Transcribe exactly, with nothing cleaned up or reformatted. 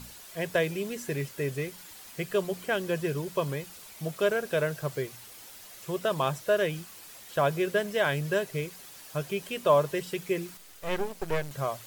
ऐं तइलीमी सिरिश्ते जे हिक मुख्य अंग जे रूप में मुक़रर करणु खपे, छो त मास्तर ई शागिर्दनि जे आईंदह खे हक़ीक़ी तौर ते शिकिल ऐं रूप ॾियनि था।